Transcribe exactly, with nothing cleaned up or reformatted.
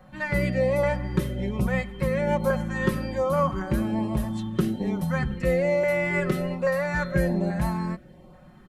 Lady, you make everything go right every day and every night.